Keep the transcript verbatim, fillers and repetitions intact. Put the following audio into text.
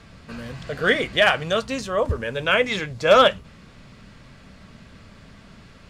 Man. Agreed. Yeah, I mean, those days are over, man. The nineties are done.